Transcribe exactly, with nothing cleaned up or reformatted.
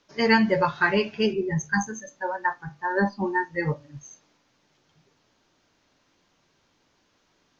eran de bahareque y las casas estaban apartadas unas de otras.